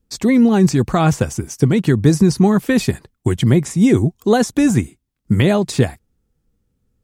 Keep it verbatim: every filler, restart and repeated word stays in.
streamlines your processes to make your business more efficient, which makes you less busy. Mailcheck.